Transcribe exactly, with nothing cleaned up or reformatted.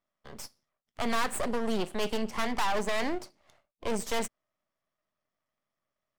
And that's a belief. Making ten thousand is just